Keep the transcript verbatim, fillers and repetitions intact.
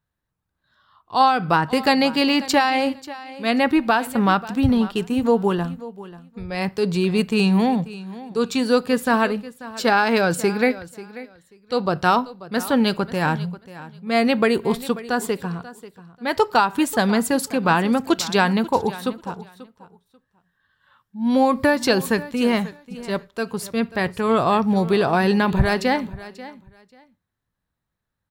और बातें करने के लिए चाय। मैंने अभी बात समाप्त भी नहीं की थी, वो बोला, मैं तो जीवित ही हूँ दो चीजों के सहारे, चाय और सिगरेट। तो बताओ, मैं सुनने को तैयार हूँ, मैंने बड़ी उत्सुकता से कहा। मैं तो काफी समय से उसके बारे में कुछ जानने को उत्सुक था। मोटर चल सकती है जब तक उसमें पेट्रोल और मोबिल ऑयल ना भरा जाए।